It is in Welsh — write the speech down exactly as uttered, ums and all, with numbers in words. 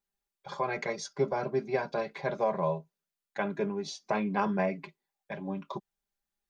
Ychwanegais gyfarwyddiadau cerddorol, gan gynnwys dynameg er mwyn cwblhau